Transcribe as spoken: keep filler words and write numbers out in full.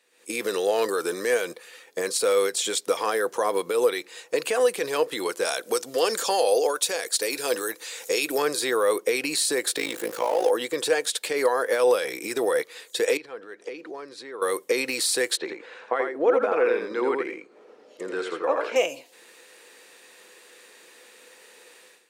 even longer than men. And so it's just the higher probability. And Kelly can help you with that with one call or text, eight hundred, eight one zero, eight zero six zero. You can call or you can text K R L A, either way, to eight hundred, eight one zero, eight zero six zero. All right, what about an annuity in this regard? Okay.